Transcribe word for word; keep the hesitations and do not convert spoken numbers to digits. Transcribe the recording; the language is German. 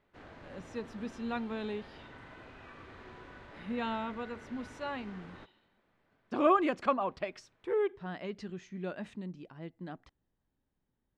Ist jetzt ein bisschen langweilig. Ja, aber das muss sein. So, und jetzt kommen Outtakes. Tüt. Ein paar ältere Schüler öffnen die alten Abteilungen.